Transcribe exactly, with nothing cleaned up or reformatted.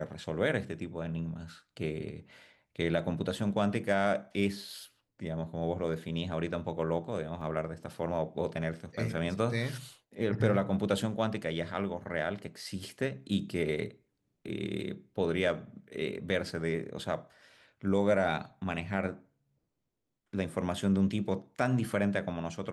resolver este tipo de enigmas, que, que la computación cuántica es, digamos, como vos lo definís ahorita un poco loco, digamos, hablar de esta forma o, o tener estos Sí, pensamientos, sí. eh, pero la Ujú. computación cuántica ya es algo real que existe y que eh, podría eh, verse de, o sea, logra manejar la información de un tipo tan diferente a como nosotros